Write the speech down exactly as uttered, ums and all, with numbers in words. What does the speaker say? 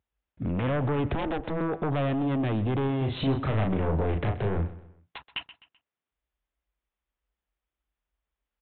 Mirongo itandatu ugayanie na igiri ciukaga mirongo itatu.